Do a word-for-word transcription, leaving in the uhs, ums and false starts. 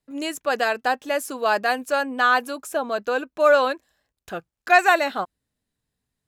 Chinese पदार्थांतल्या सुवादांचो नाजूक समतोल पळोवन थक्क जालें हांव.